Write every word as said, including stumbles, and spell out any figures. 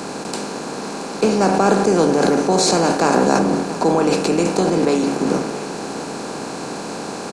Es la parte donde reposa la carga, como el esqueleto del vehículo.